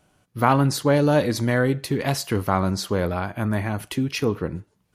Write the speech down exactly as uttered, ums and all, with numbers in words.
Valenzuela is married to Esther Valenzuela and they have two children.